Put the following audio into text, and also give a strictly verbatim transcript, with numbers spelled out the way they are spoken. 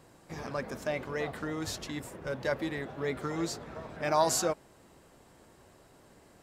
I'd like to thank Ray Cruz, Chief uh, Deputy Ray Cruz, and also